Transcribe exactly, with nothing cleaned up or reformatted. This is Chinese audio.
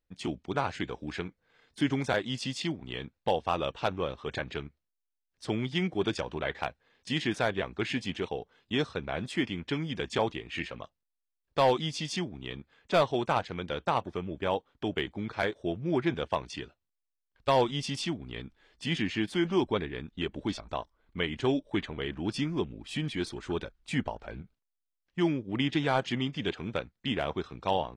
就不纳税的呼声，最终在一七七五年爆发了叛乱和战争。从英国的角度来看，即使在两个世纪之后，也很难确定争议的焦点是什么。到一七七五年，战后大臣们的大部分目标都被公开或默认地放弃了。到一七七五年，即使是最乐观的人也不会想到，美洲会成为罗金厄姆勋爵所说的聚宝盆。用武力镇压殖民地的成本必然会很高昂，